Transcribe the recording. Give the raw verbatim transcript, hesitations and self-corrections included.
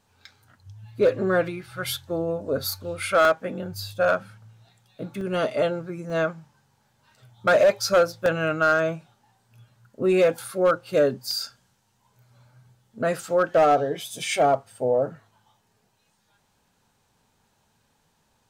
getting ready for school with school shopping and stuff. I do not envy them. My ex-husband and I, we had four kids. My four daughters to shop for.